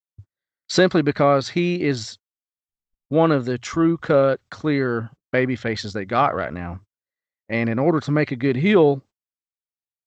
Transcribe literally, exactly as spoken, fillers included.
simply because he is one of the true cut, clear baby faces they got right now. And in order to make a good heel,